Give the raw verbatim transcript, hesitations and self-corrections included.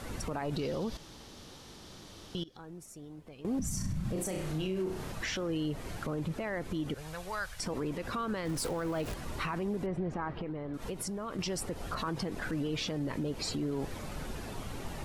It's what I do. The unseen things. It's like you actually going to therapy, doing the work to read the comments, or like having the business acumen. It's not just the content creation that makes you